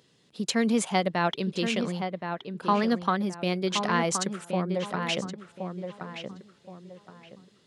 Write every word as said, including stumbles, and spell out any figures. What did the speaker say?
He turned his head about impatiently, head about impatiently calling upon his bandaged eyes to perform their functions.